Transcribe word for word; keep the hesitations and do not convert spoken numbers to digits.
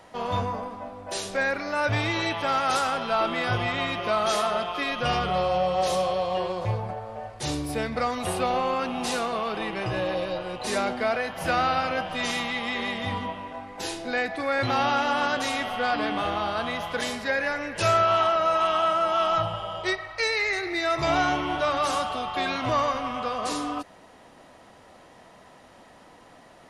Per la vita, la mia vita ti darò. Sembra un sogno rivederti, accarezzarti, le tue mani fra le mani stringere ancora. Il mio mondo, tutto il mondo.